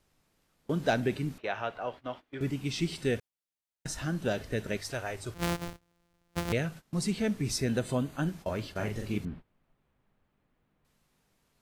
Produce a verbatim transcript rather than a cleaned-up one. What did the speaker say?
Und dann beginnt Gerhard auch noch über die Geschichte, das Handwerk der Drechslerei zu sprechen. Er muss ich ein bisschen davon an euch weitergeben.